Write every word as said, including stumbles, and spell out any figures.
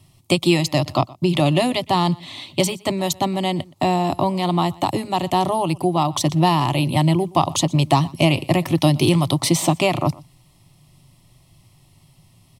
tekijöistä, jotka vihdoin löydetään. Ja sitten myös tämmöinen ö, ongelma, että ymmärretään roolikuvaukset väärin ja ne lupaukset, mitä eri rekrytointi-ilmoituksissa kerrot.